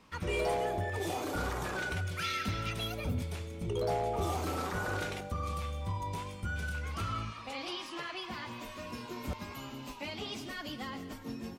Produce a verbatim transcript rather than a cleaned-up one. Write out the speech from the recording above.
Feliz Navidad. Feliz Navidad.